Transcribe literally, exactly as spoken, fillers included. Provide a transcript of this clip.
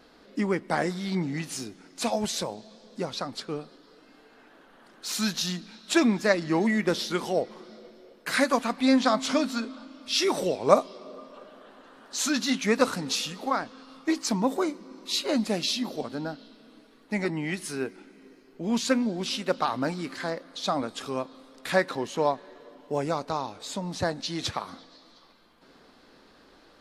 一位白衣女子招手要上车，司机正在犹豫的时候，开到他边上，车子熄火了。司机觉得很奇怪，哎，怎么会现在熄火的呢？那个女子无声无息地把门一开，上了车，开口说：“我要到松山机场。”